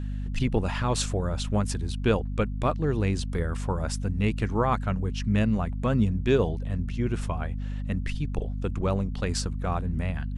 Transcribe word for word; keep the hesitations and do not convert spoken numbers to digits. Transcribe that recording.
people the house for us once it is built, but Butler lays bare for us the naked rock on which men like Bunyan build and beautify, and people the dwelling place of God and man.